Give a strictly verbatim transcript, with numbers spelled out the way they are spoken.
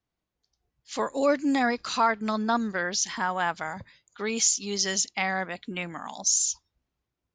For ordinary cardinal numbers, however, Greece uses Arabic numerals.